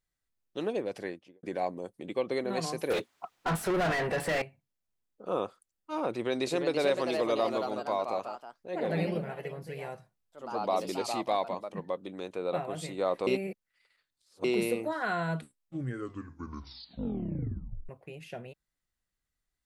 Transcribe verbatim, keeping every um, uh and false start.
Non aveva tre giga di RAM, mi ricordo che ne No, no, avesse tre. assolutamente sei. Ah, ah, ti prendi Ti sempre prendi sempre telefoni con la telefoni con la RAM RAM compata. compata. Hai Guarda che voi me capito? l'avete consigliato. Probabile, Probabile, sì, sì, papa, papa. probabilmente. Probabilmente te l'ha Brava, sì. consigliato. E questo E qua, tu mi hai dato il benessere. qui, Xiaomi.